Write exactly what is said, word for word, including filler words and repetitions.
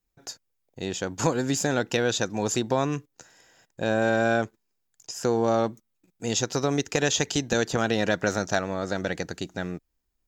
és abból viszonylag keveset moziban. Uh, szóval én sem tudom, mit keresek itt, de hogyha már én reprezentálom az embereket, akik nem